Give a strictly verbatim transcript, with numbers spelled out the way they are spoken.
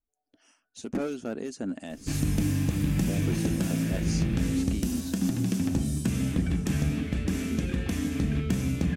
Suppose that is an S. What was it an S schemes?